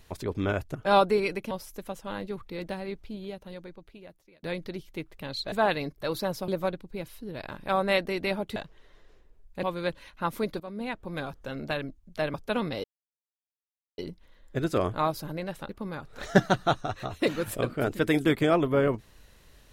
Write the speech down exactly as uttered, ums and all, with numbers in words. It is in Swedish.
måste gå på möten. Ja, det, det måste, fast har han gjort det. Det här är ju P ett, han jobbar ju på P tre. Det har ju inte riktigt kanske. Tyvärr inte. Och sen så eller var det på P fyra. Ja, ja nej, det, det har tyvärr. Har vi väl, han får inte vara med på möten där, där möter de mig. Är det så? Ja, så han är nästan på möten. Det går skönt. För jag tänkte, du kan ju aldrig börja jobba